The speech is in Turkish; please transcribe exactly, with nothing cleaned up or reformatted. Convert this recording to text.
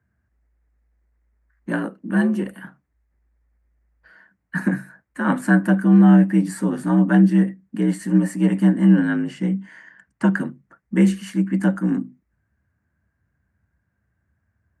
Ya bence tamam, sen takımın A V P'cisi olursun ama bence geliştirilmesi gereken en önemli şey takım. Beş kişilik bir takım